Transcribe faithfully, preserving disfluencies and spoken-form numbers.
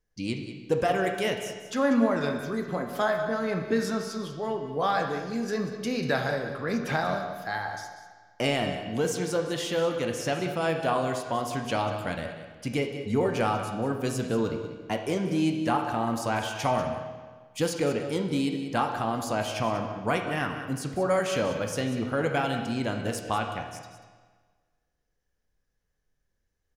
Indeed, the better it gets. Join more than three point five million businesses worldwide that use Indeed to hire great talent fast. And listeners of this show get a seventy-five dollars sponsored job credit to get your jobs more visibility at Indeed.com slash charm. Just go to Indeed.com slash charm right now and support our show by saying you heard about Indeed on this podcast.